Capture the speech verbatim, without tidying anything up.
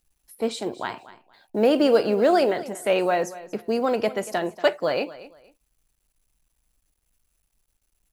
efficient way. Maybe what you really meant to say was, if we want to get this done quickly,